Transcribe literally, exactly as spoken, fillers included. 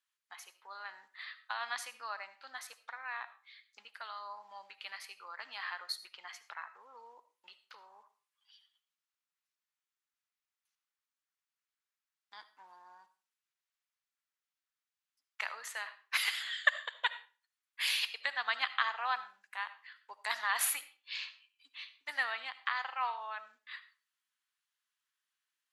nasi pulen. Kalau nasi goreng tuh nasi pera. Jadi kalau mau bikin nasi goreng ya harus bikin nasi pera dulu, gitu. Mm-mm. Gak usah. Itu namanya aron, Kak. Bukan nasi. Itu namanya aron.